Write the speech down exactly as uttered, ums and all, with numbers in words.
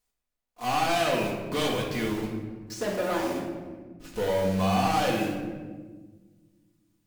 I'll go with you, said the lion. For miles.